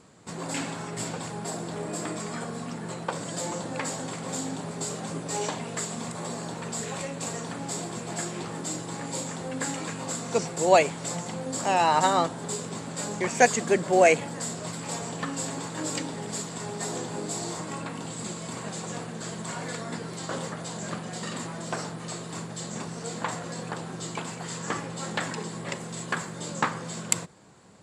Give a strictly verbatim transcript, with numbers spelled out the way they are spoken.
Good boy. Uh-huh. You're such a good boy.